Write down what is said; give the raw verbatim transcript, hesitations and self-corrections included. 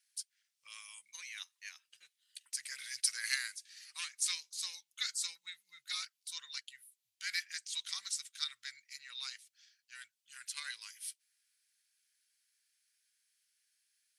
Um, oh yeah, yeah. to get it into their hands. All right, so so good. So we've we've got sort of like you've been in it. So comics have kind of been in your life, your your entire life.